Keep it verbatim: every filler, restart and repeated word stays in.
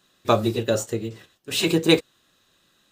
পাবলিকের কাছ থেকে। তো সেক্ষেত্রে